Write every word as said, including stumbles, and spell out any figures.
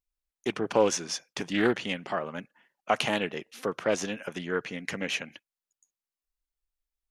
It proposes to the European Parliament a candidate for President of the European Commission.